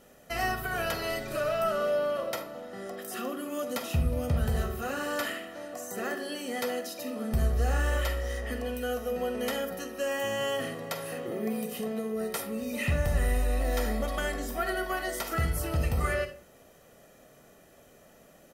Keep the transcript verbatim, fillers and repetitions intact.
Another one after that, rekindle what we had. My mind is running and running straight to the grave.